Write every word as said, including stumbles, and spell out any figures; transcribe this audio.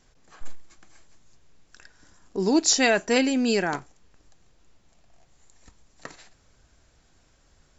лучшие отели мира